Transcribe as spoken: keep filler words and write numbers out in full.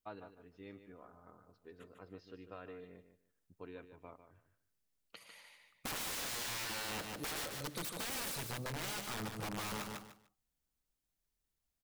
Adria, per esempio, ha, ha speso- ha smesso di fare un po' di tempo fa. La Virtus secondo me ha una